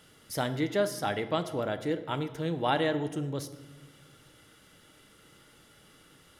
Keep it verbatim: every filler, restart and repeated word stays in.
सांजेच्या साडे पांच वरांचेर आमी थंय वाऱ्यार वचून बस